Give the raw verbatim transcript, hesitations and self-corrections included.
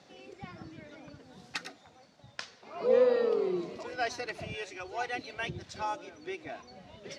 What did they said a few years ago? Why don't you make the target bigger?